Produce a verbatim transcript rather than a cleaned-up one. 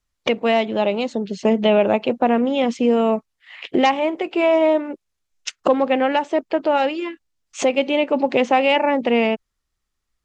te puede ayudar en eso. Entonces, de verdad que para mí ha sido la gente que mm, como que no la acepta todavía. Sé que tiene como que esa guerra entre